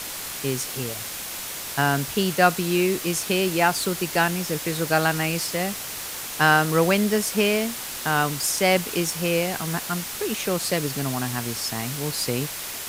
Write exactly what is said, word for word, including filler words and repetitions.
is here. Um, P W is here. Γεια σου, τι κάνεις? Ελπίζω καλά να είσαι. Um, Rawinda's here. Um, Seb is here. I'm, I'm pretty sure Seb is going to want to have his say. We'll see.